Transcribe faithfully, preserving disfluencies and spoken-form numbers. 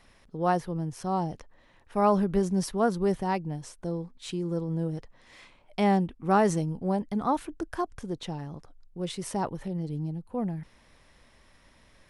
The wise woman saw it, for all her business was with Agnes, though she little knew it, and, rising, went and offered the cup to the child, where she sat with her knitting in a corner.